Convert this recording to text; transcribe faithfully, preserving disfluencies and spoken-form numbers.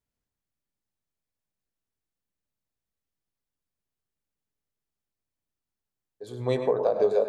Eso es muy importante, o sea,